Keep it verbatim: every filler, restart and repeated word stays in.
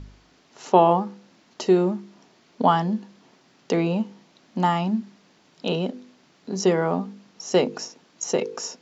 four, two, one, three, nine, eight, zero, six, six.